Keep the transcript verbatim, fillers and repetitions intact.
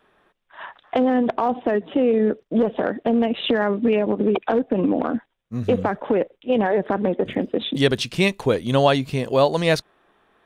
And also, too, yes, sir, and next year I would be able to be open more mm-hmm. if I quit, you know, if I made the transition. Yeah, but you can't quit. You know why you can't? Well, let me ask